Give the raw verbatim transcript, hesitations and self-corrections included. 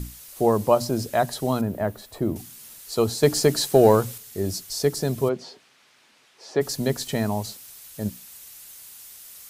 for buses X one and X two. So six six four is six inputs, six mix channels, and